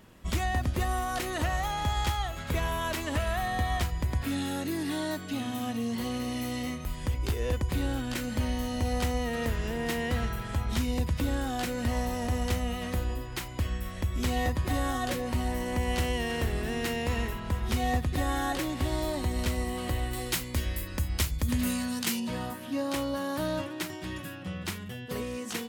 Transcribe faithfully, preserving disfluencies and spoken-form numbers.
ये प्यार है, प्यार है, प्यार है, प्यार है, ये प्यार है, ये प्यार है, ये प्यार है, ये प्यार है। Melody of your love, please